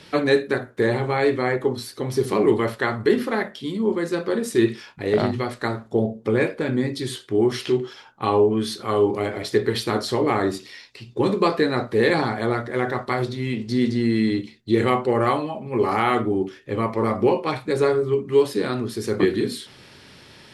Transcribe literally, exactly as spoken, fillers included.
A net da Terra vai, vai como, se- como você falou, vai ficar bem fraquinho ou vai desaparecer. Aí a gente É. vai ficar completamente exposto aos, ao- a- às tempestades solares, que quando bater na Terra, ela, ela é capaz de, de, de, de evaporar um, um lago, evaporar boa parte das águas do, do oceano. Você sabia disso?